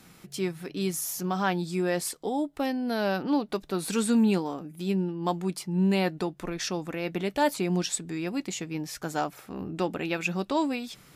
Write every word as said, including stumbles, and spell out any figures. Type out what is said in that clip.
із змагань ю ес Open, ну, тобто, зрозуміло, він, мабуть, не допройшов реабілітацію, я можу собі уявити, що він сказав, добре, я вже готовий.